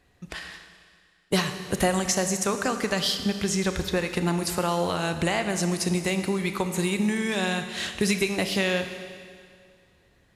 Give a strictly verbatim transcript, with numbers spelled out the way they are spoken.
Ja, uiteindelijk, zij zitten ook elke dag met plezier op het werk. En dat moet vooral uh, blijven. Ze moeten niet denken, oei, wie komt er hier nu? Uh, dus ik denk dat je